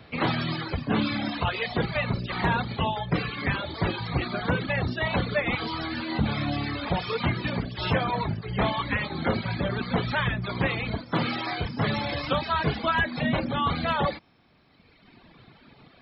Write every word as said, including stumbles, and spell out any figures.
Are you convinced you have all the answers? Is there a missing thing? What will you do to show your anger when there isn't time to think? So much flashing on the